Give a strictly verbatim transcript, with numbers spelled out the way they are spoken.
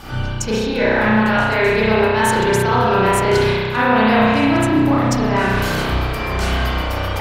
to hear. I'm not out there to give them a message or sell them a message. I want to know, hey, what's important to them?